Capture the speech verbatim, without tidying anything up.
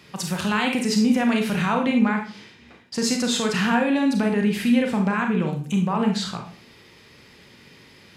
Te vergelijken, het is niet helemaal in verhouding, maar ze zit een soort huilend bij de rivieren van Babylon in ballingschap.